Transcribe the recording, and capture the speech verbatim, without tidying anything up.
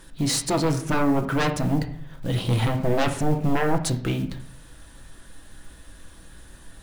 He stood as though regretting that he had nothing more to beat.